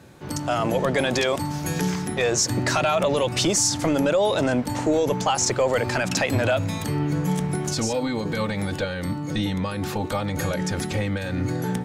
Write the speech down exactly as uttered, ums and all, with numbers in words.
Um, what we're gonna do is cut out a little piece from the middle and then pull the plastic over to kind of tighten it up. So while we were building the dome, the Mindful Gardening Collective came in